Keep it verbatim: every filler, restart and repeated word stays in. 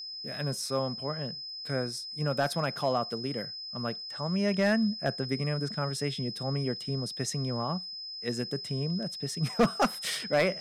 Yeah, and it's so important because, you know, that's when I call out the leader. I'm like, tell me again at the beginning of this conversation, you told me your team was pissing you off. Is it the team that's pissing you off, right?